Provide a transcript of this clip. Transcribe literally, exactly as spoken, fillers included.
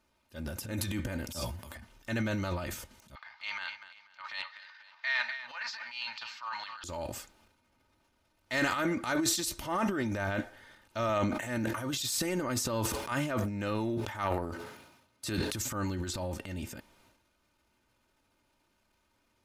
And that's it. And to do penance. Oh, okay. And amend my life. Okay. Amen. Okay. And what does it mean to firmly resolve? And I'm, I was just pondering that, um, and I was just saying to myself, I have no power to, to firmly resolve anything.